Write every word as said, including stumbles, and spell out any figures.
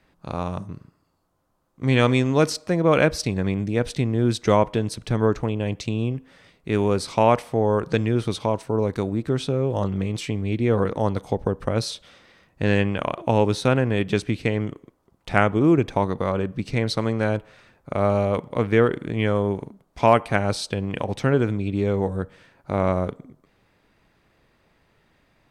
Um, you know, I mean, let's think about Epstein. I mean, the Epstein news dropped in September of twenty nineteen. It was hot for, the news was hot for like a week or so on mainstream media or on the corporate press. And then all of a sudden it just became taboo to talk about. It became something that uh, a very, you know, podcast and alternative media or, uh,